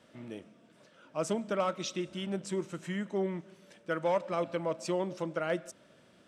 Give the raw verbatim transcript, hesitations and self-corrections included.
Als Unterlage steht Ihnen zur Verfügung der Wortlaut der Motion vom dreizehnten